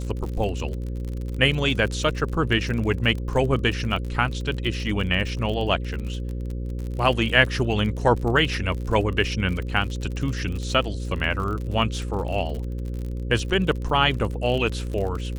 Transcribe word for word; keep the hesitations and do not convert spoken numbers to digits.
the proposal, namely that such a provision would make prohibition a constant issue in national elections, while the actual incorporation of prohibition in the Constitution settles the matter once for all, has been deprived of all its force